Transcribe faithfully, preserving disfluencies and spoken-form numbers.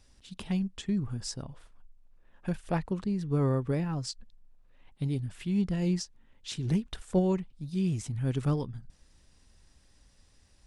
She came to herself. Her faculties were aroused, and in a few days she leaped forward years in her development.